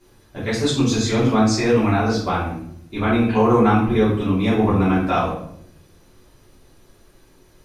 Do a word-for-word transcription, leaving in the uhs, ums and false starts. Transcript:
Aquestes concessions van ser anomenades ban i van incloure una àmplia autonomia governamental.